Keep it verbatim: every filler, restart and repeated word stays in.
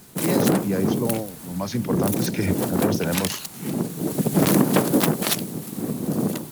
Y eso, y ahí es lo, lo más importante, es que nosotros tenemos